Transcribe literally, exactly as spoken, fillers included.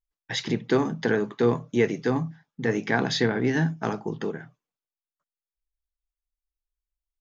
Escriptor, traductor i editor, dedicà la seva vida a la cultura.